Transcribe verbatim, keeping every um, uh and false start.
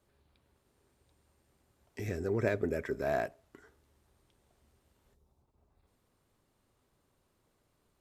Yeah, and then what happened after that?